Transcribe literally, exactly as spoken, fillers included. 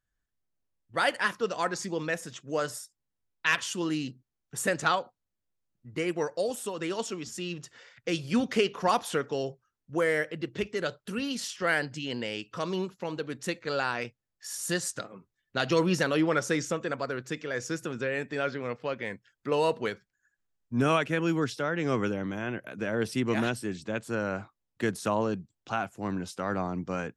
right after the Arecibo message was actually sent out, they were also they also received a U K crop circle where it depicted a three-strand D N A coming from the reticuli system. Now, Joe Reese, I know you want to say something about the reticuli system. Is there anything else you want to fucking blow up with? No, I can't believe we're starting over there, man. The Arecibo yeah. message, that's a good, solid platform to start on. But